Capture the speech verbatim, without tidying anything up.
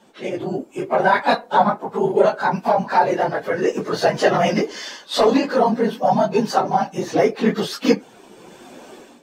లేదు. ఇప్పటిదాకా తమకు టూర్ కూడా కన్ఫర్మ్ కాలేదు అన్నటువంటిది ఇప్పుడు సంచలనమైంది. Saudi crown prince Mohammed bin Salman is likely to skip